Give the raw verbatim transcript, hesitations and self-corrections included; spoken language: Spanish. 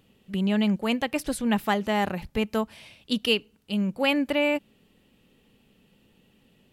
opinión en cuenta, que esto es una falta de respeto y que encuentre